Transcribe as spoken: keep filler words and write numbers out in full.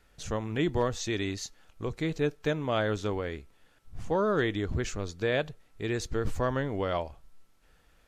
from neighbor cities located ten miles away. For a radio which was dead, it is performing well.